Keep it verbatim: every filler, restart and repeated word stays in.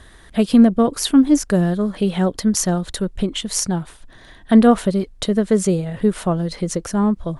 Taking the box from his girdle, he helped himself to a pinch of snuff, and offered it to the vizier, who followed his example.